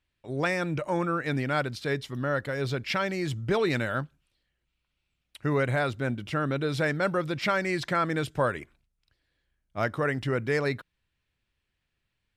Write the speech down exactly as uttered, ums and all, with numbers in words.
landowner in the United States of America is a Chinese billionaire who it has been determined is a member of the Chinese Communist Party. According to a daily